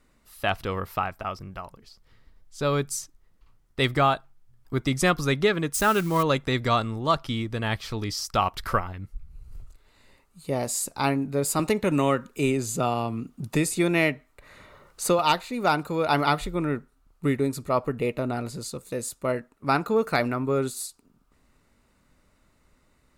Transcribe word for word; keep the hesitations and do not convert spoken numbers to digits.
theft over five thousand dollars. So it's, they've got, with the examples they given, it sounded more like they've gotten lucky than actually stopped crime. Yes, and there's something to note is um, this unit, so actually Vancouver, I'm actually going to be doing some proper data analysis of this, but Vancouver crime numbers